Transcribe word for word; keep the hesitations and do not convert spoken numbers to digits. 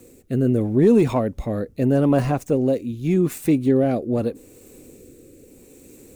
and then the really hard part, and then I'm going to have to let you figure out what it